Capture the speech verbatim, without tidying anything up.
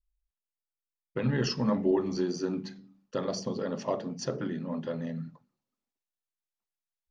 Wenn wir schon am Bodensee sind, dann lasst uns eine Fahrt im Zeppelin unternehmen.